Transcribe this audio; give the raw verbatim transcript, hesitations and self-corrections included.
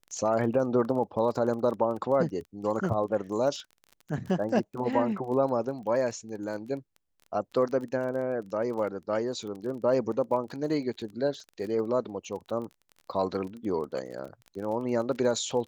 Sahilden durdum, o Polat Alemdar Bankı var diye. Şimdi onu kaldırdılar. Ben gittim o bankı bulamadım. Bayağı sinirlendim. Hatta orada bir tane dayı vardı. Dayıya sordum, diyorum dayı burada bankı nereye götürdüler? Dedi evladım o çoktan kaldırıldı diyor oradan ya. Yine onun yanında biraz sol